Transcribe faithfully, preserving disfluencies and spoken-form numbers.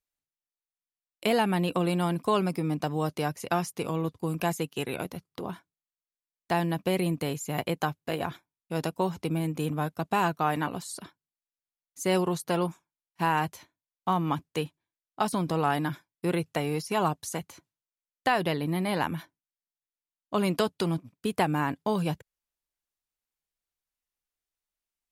Elämäni oli noin kolmekymmentävuotiaaksi asti ollut kuin käsikirjoitettua. Täynnä perinteisiä etappeja, joita kohti mentiin vaikka pääkainalossa. Seurustelu, häät, ammatti, asuntolaina, yrittäjyys ja lapset. Täydellinen elämä. Olin tottunut pitämään ohjat